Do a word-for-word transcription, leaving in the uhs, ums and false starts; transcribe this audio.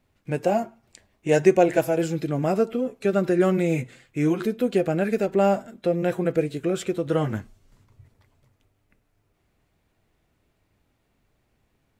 Μετά οι αντίπαλοι καθαρίζουν την ομάδα του και όταν τελειώνει η ούλτη του και επανέρχεται απλά τον έχουν περικυκλώσει και τον τρώνε.